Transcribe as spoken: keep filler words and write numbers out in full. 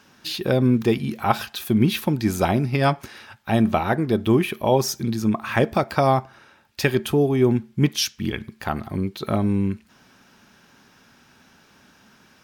ähm, der i acht für mich vom Design her ein Wagen, der durchaus in diesem Hypercar-Territorium mitspielen kann. Und ähm,